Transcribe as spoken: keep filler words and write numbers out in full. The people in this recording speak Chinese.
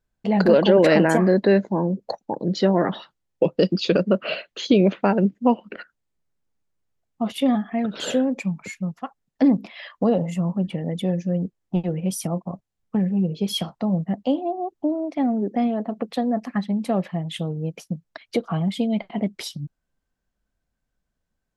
两个狗隔着围吵架。栏对对方狂叫，然后我也觉得挺烦躁的。哦，居然还有这种说法。嗯，我有的时候会觉得，就是说有一些小狗，或者说有一些小动物，它哎嗯这样子，但是它不真的大声叫出来的时候，也挺，就好像是因为它的频